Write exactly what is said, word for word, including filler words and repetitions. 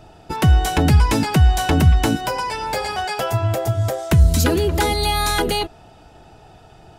झुमका